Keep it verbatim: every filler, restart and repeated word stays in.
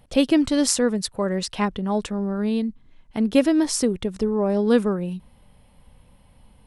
Take him to the servants' quarters, Captain Ultramarine, and give him a suit of the royal livery."